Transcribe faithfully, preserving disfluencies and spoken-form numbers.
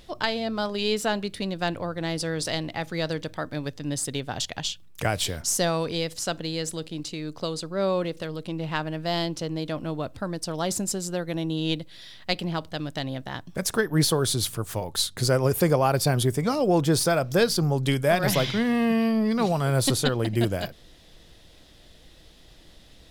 I am a liaison between event organizers and every other department within the city of Oshkosh. Gotcha. So if somebody is looking to close a road, if they're looking to have an event and they don't know what permits or licenses they're going to need, I can help them with any of that. That's great resources for folks, because I think a lot of times we think, oh, we'll just set up this and we'll do that. Right. And it's like, mm, you don't want to necessarily do that.